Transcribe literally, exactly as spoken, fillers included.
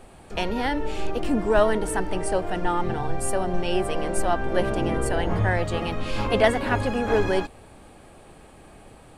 in him, it can grow into something so phenomenal and so amazing and so uplifting and so encouraging. And it doesn't have to be religious.